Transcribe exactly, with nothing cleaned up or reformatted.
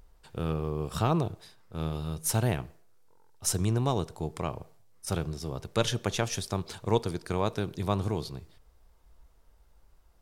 е, хана е, царем. А самі не мали такого права царем називати. Перший почав щось там рота відкривати Іван Грозний.